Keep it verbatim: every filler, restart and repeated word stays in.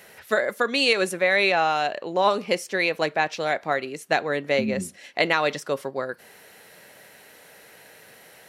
For for me, it was a very uh, long history of like bachelorette parties that were in Vegas, mm. and now I just go for work.